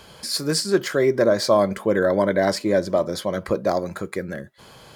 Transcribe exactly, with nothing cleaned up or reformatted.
So this is a trade that I saw on Twitter. I wanted to ask you guys about this when I put Dalvin Cook in there.